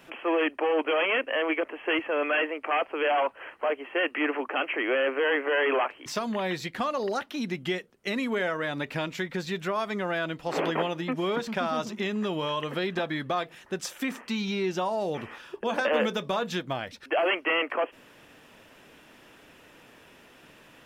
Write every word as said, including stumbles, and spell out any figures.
absolute ball doing it, and we got to see some amazing parts of our, like you said, beautiful country. We're very, very lucky. In some ways, you're kind of lucky to get anywhere around the country because you're driving around in possibly one of the worst cars in the world, a V W Bug, that's fifty years old. What happened uh, with the budget, mate? I think Dan cost...